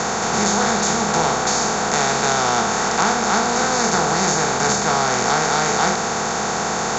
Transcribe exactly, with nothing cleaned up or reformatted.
He's written two books, and uh, I'm, I'm literally the reason this guy, I, I, I,